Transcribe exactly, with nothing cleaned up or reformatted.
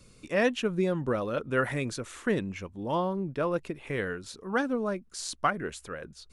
the edge of the umbrella there hangs a fringe of long, delicate hairs, rather like spider's threads.